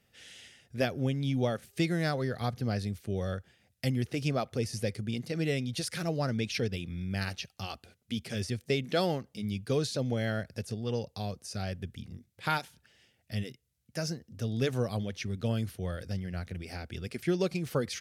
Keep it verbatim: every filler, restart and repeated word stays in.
that when you are figuring out what you're optimizing for and you're thinking about places that could be intimidating, you just kind of want to make sure they match up, because if they don't and you go somewhere that's a little outside the beaten path and it doesn't deliver on what you were going for, then you're not going to be happy. Like if you're looking for